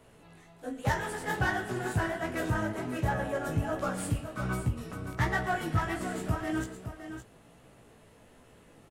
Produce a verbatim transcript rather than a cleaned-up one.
Los diablos escaparon, tú no sabes de qué malo, ten cuidado, yo lo digo por sí. Anda por rincones, no esconde, no esconde.